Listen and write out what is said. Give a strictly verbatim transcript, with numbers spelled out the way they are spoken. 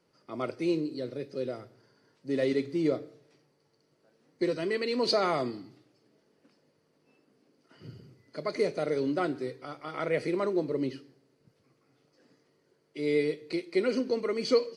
a Martín y al resto de la, de la directiva. Pero también venimos a, capaz que hasta redundante, a, a reafirmar un compromiso. Eh, que, que no es un compromiso